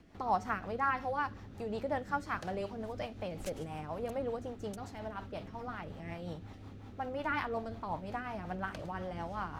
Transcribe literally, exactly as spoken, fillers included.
ต่อฉากไม่ได้เพราะว่าอยู่ดีก็เดินเข้าฉากมาเร็วคนนึกว่าตัวเองเปลี่ยนเสร็จแล้วยังไม่รู้ว่าจริงๆต้องใช้เวลาเปลี่ยนเท่าไหร่ไงมันไม่ได้อารมณ์มันต่อไม่ได้อะมันหลายวันแล้วอะ